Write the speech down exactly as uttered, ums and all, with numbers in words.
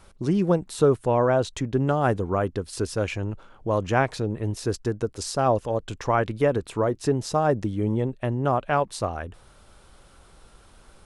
Lee went so far as to deny the right of secession, while Jackson insisted that the South ought to try to get its rights inside the Union and not outside.